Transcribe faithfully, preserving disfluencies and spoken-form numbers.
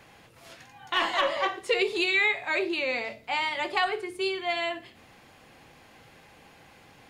to here or here, and I can't wait to see them.